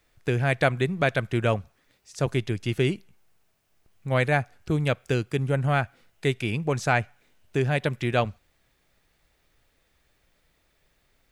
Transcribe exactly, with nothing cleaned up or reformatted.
từ hai trăm đến ba trăm triệu đồng sau khi trừ chi phí. Ngoài ra, thu nhập từ kinh doanh hoa, cây kiểng bonsai từ hai trăm triệu đồng.